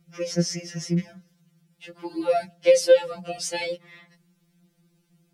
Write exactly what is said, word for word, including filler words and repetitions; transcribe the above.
Oui, ça c'est, ça c'est bien. Du coup, euh, quel serait vos conseils